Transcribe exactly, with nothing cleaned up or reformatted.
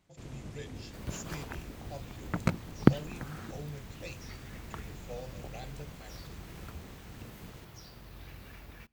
to be rich, skinny, popular, or even own a cake to perform a random act of